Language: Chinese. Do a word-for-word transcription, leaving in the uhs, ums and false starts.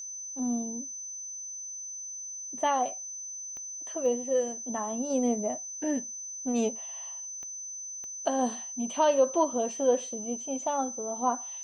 嗯，在特别是南艺那边，你呃，你挑一个不合适的时机进巷子的话